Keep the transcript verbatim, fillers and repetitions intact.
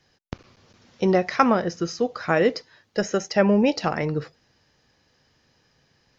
In der Kammer ist es so kalt, dass das Thermometer eingefroren ist.